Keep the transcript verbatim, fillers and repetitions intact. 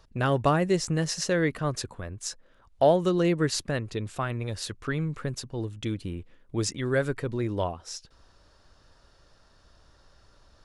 Now by this necessary consequence, all the labor spent in finding a supreme principle of duty was irrevocably lost.